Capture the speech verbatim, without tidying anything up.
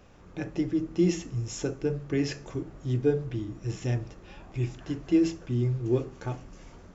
Activities in certain places could even be exempt, with details being worked out